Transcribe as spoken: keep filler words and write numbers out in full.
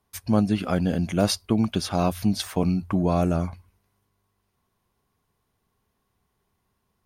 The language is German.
erhofft man sich eine Entlastung des Hafens von Douala.